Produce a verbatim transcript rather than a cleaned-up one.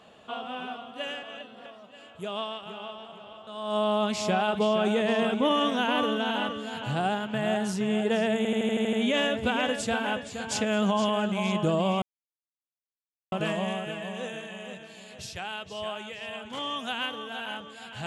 یا شبای محرم همه زیر یه پرچم چه حالی داره شبای محرم